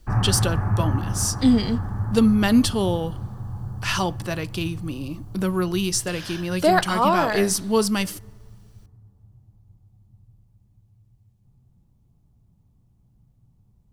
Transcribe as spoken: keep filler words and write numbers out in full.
just a bonus. Mm-hmm. The mental help that it gave me, the release that it gave me, like there you were talking are. about, is was my... F-